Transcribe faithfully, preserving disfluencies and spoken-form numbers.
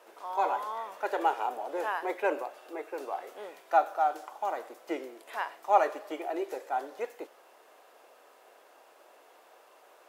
ข้อไหล่ก็จะมาหาหมอด้วยไม่เคลื่อนไหวไม่เคลื่อนไหวกับการข้อไหล่ติดจริงข้อไหล่ติดจริงอันนี้เกิดการยึดติด